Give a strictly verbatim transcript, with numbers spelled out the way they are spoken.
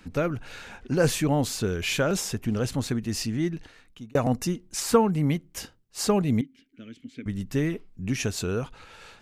L'assurance chasse, c'est une responsabilité civile qui garantit sans limite, sans limite la responsabilité du chasseur.